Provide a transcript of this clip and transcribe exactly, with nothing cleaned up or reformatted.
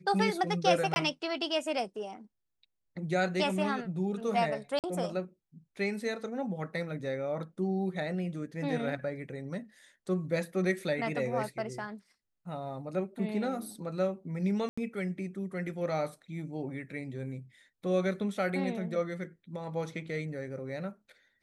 तो इतनी फिर मतलब सुंदर है कैसे ना। कनेक्टिविटी कैसे रहती है? यार देख हम कैसे हम लोग दूर तो है, ट्रेवल ट्रेन तो से? मतलब ट्रेन से यार तेरे को ना बहुत टाइम लग जाएगा, और तू है नहीं जो इतनी देर रह हम्म। पाएगी ट्रेन में। तो बेस्ट तो देख फ्लाइट ही मैं तो रहेगा बहुत इसके लिए। परेशान। हाँ मतलब क्योंकि ना हम्म। मतलब मिनिमम ही twenty two twenty four hours की वो होगी ट्रेन जर्नी। तो अगर तुम स्टार्टिंग में थक हम्म। जाओगे फिर वहां पहुंच के क्या एंजॉय करोगे, है ना।